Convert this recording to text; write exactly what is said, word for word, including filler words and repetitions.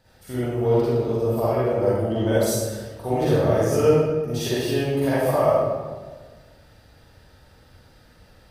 führen wollte mit unseren Fahrrädern bei Google Maps, komischerweise in Tschechien kein Fahrrad.